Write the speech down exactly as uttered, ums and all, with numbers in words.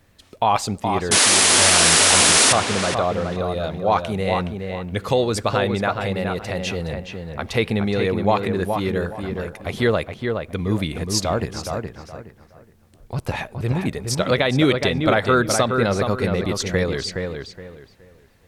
awesome theater. Awesome. And I was just talking to my daughter, Amelia. I'm walking in. Nicole was behind me, not paying any attention. And I'm taking Amelia. We walk into the theater. I'm like, I hear like, I hear like the movie had started. Started. What the heck? The movie didn't start. Like I knew it didn't, but I heard something. I was like, okay, maybe it's trailers.